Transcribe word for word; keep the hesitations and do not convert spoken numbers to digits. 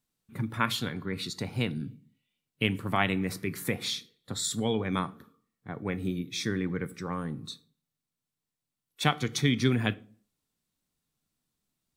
compassionate and gracious to him in providing this big fish to swallow him up uh, when he surely would have drowned. Chapter two, Jonah had